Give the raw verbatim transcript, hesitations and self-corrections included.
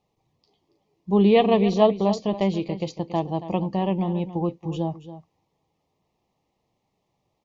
Volia revisar el pla estratègic aquesta tarda, però encara no m'hi he pogut posar.